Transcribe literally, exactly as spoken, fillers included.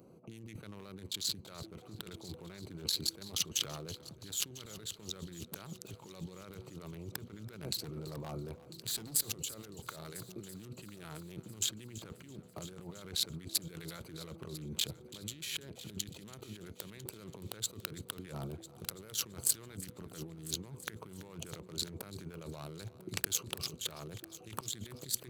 indicano la necessità per tutte le componenti del sistema sociale di assumere responsabilità e collaborare attivamente per il benessere della valle. Il servizio sociale locale negli ultimi anni non si limita più ad erogare servizi delegati dalla provincia, ma agisce legittimato direttamente dal contesto territoriale attraverso un'azione di protagonismo che coinvolge rappresentanti della valle, il tessuto sociale e i cosiddetti stakeholder